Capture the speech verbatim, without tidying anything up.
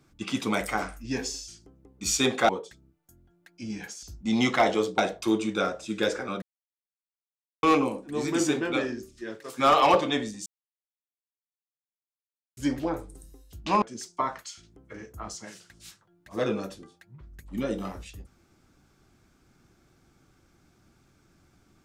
The key to my car? Yes. The same car? Yes. The new car I just bought. I told you that you guys cannot. No, no, no. no Is it maybe, the same? Maybe no. Yeah, no, I want to know if it's this. The one. No, it is parked uh, outside. I'll let them know too. You know you don't have shit.